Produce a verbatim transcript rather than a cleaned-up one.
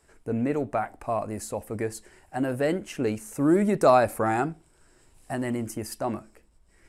the middle back part of the esophagus, and eventually through your diaphragm and then into your stomach.